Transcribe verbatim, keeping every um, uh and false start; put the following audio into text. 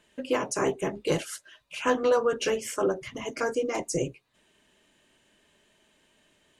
datblygiadau gan Gyrff Rhynglywodraethol y Cenhedloedd Unedig.